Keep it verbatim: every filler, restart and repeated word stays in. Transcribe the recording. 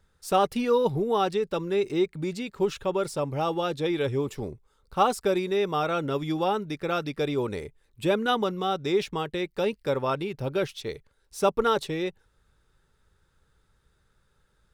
સાથીઓ, હું આજે તમને એક બીજી ખુશખબર સંભળાવવા જઈ રહ્યો છું, ખાસ કરીને મારા નવયુવાન દીકરા દીકરીઓને, જેમના મનમાં દેશ માટે કંઈક કરવાની ધગશ છે, સપના છે.